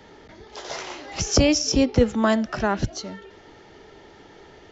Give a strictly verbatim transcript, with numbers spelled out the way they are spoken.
все сиды в майнкрафте